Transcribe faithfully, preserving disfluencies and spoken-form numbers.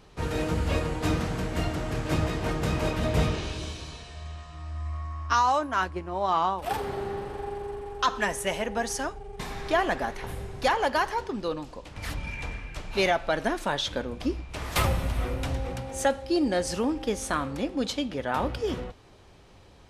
आओ नागिनो आओ, अपना जहर बरसाओ। क्या लगा था, क्या लगा था तुम दोनों को? मेरा पर्दाफाश करोगी? सबकी नजरों के सामने मुझे गिराओगी?